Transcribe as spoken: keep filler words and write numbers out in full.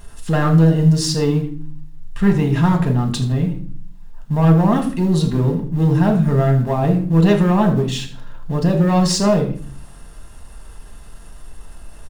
flounder in the sea, prithee hearken unto me. My wife Ilsebil will have her own way, whatever I wish, whatever I say.